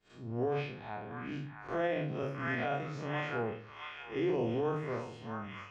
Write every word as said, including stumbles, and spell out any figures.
worship, how we pray and lift you up so much, Lord, that you will work for us, Lord.